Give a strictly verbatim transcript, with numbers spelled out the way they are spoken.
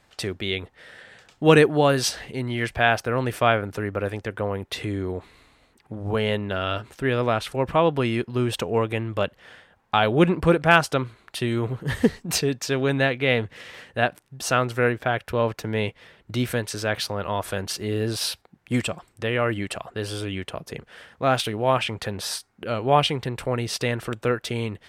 to being what it was in years past. They're only five and three, but I think they're going to win uh, three of the last four. Probably lose to Oregon, but I wouldn't put it past them to to to win that game. That sounds very Pac twelve to me. Defense is excellent. Offense is Utah. They are Utah. This is a Utah team. Lastly, Washington, uh, Washington twenty, Stanford thirteen.